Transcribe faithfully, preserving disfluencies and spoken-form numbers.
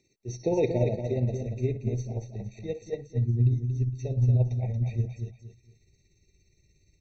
Historiker datieren das Ergebnis auf den vierzehnten Juli siebzehnhundertdreiundvierzig.